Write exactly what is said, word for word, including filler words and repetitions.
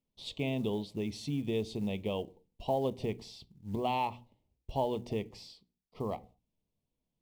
scandals, they see this and they go, politics, blah, politics, corrupt.